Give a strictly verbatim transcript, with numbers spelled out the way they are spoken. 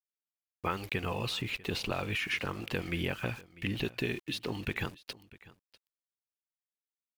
Wann genau sich der slawische Stamm der Mährer bildete, ist unbekannt.